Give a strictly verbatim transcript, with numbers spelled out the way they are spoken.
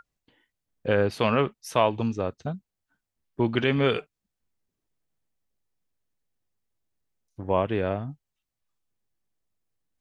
Ee, sonra saldım zaten. Bu Grammy var ya.